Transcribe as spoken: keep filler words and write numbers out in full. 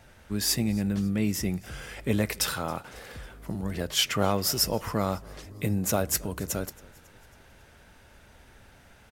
He was singing an amazing Elektra from Richard Strauss's opera in Salzburg. At Salzburg.